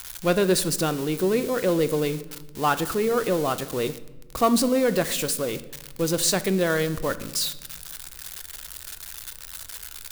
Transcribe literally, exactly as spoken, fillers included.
Whether this was done legally or illegally, logically or illogically, clumsily or dexterously, was of secondary importance.